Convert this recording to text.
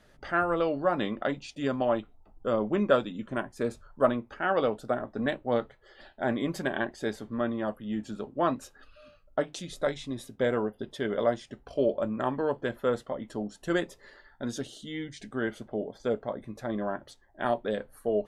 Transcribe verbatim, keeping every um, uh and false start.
parallel running H D M I uh, window that you can access, running parallel to that of the network and internet access of many other users at once. HDStation is the better of the two. It allows you to port a number of their first-party tools to it, and there's a huge degree of support of third-party container apps out there for